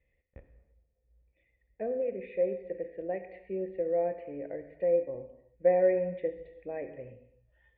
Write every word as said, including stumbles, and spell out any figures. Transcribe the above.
Only the shapes of a select few Sorati are stable, varying just slightly.